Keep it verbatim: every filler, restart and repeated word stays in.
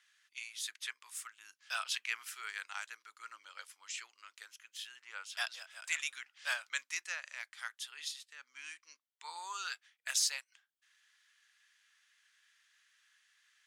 i september forled, ja. Og så gennemfører jeg, nej, den begynder med reformationen og ganske tidligere, så ja, ja, ja, ja. Det er ligegyldigt. Ja. Men det, der er karakteristisk, det er, at myten både er sand,